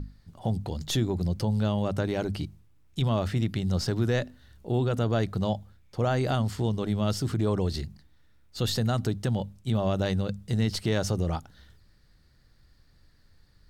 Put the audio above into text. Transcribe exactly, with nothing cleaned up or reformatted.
香港、中国のトンガンを渡り歩き、今はフィリピンのセブで大型バイクのトライアンフを乗り回す不良老人、そして何といっても今話題の エヌエイチケー 朝ドラ